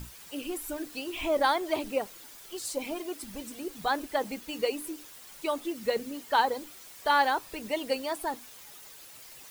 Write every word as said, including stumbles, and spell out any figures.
ਇਹ ਸੁਣ ਕੇ ਹੈਰਾਨ ਰਹਿ ਗਿਆ ਕਿ ਸ਼ਹਿਰ ਵਿੱਚ ਬਿਜਲੀ ਬੰਦ ਕਰ ਦਿੱਤੀ ਗਈ ਸੀ ਕਿਉਂਕਿ ਗਰਮੀ ਕਾਰਨ ਤਾਰਾਂ ਪਿਘਲ ਗਈਆਂ ਸਨ।